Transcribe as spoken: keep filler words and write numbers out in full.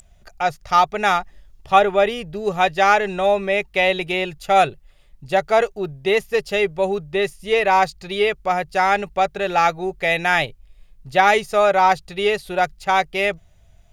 स्थापना फरवरी दू हजार नओमे कयल गेल छल, जकर उद्देश्य छै बहुउद्देशीय राष्ट्रीय पहचान पत्र लागू कयनाय, जाहिसँ राष्ट्रीय सुरक्षाकेँ